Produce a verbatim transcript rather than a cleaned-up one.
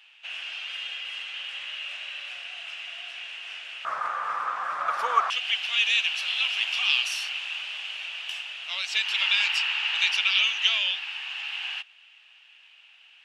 The forward could be played in. It's a lovely pass. Oh, it's into the net, and it's an own goal.